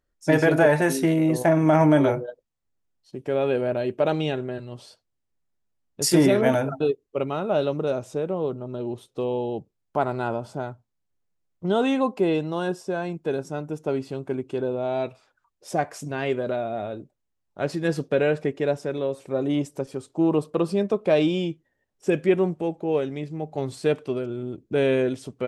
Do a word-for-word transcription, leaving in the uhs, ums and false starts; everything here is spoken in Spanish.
Sí, Es siento verdad, ese que sí está quedó, más o quedó de menos. ver. Sí queda de ver ahí, para mí al menos. Sí, Especialmente bueno, la de Superman, la del Hombre de Acero, no me gustó para nada. O sea, no digo que no es- sea interesante esta visión que le quiere dar Zack Snyder al, al cine de superhéroes, que quiere hacerlos realistas y oscuros, pero siento que ahí se pierde un poco el mismo concepto del, del